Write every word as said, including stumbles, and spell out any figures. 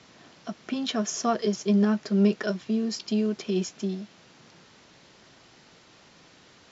A pinch of salt is enough to make a Veal Stew tasty